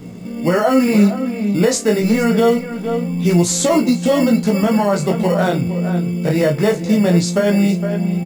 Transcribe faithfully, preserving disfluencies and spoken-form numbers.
where only less than a year ago he was so determined to memorize the Quran that he had left him and his family